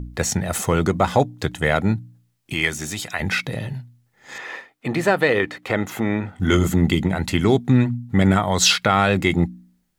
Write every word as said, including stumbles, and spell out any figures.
dessen Erfolge behauptet werden, ehe sie sich einstellen. In dieser Welt kämpfen Löwen gegen Antilopen, Männer aus Stahl gegen